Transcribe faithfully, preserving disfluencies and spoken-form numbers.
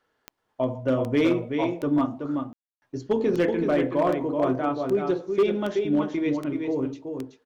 of the Way of the Monk. This book is written by God Gopal Das, who is a famous motivational coach